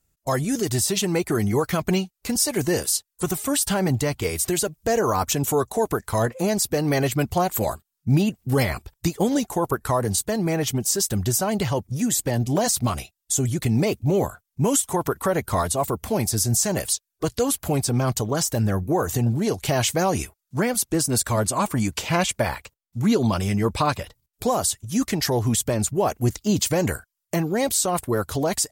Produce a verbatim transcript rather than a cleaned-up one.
Are you the decision maker in your company? Consider this. For the first time in decades, there's a better option for a corporate card and spend management platform. Meet Ramp, the only corporate card and spend management system designed to help you spend less money so you can make more. Most corporate credit cards offer points as incentives, but those points amount to less than their worth in real cash value. Ramp's business cards offer you cash back, real money in your pocket. Plus, you control who spends what with each vendor. And Ramp software collects,